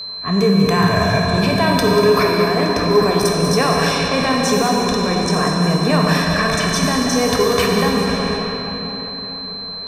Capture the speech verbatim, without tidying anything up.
안 됩니다. 이 해당 도로를 관리하는 도로관리청이죠. 해당 지방도로관리청 아니면요 각 자치단체 도로 담당